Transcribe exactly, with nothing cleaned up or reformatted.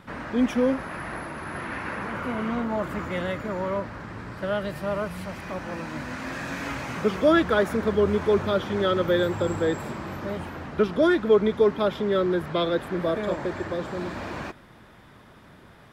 ինչու՞։ Նույն մարդիկ են եկել, որոնք դրանից առաջ շահտապալում են։ Դժգոհ եք այսինքն, որ Նիկոլ Փաշինյանը վերընտրվեց։ Դժգոհ եք, որ Նիկոլ Փաշինյանն է զբաղեցնում վարչապետի պաշտոնը։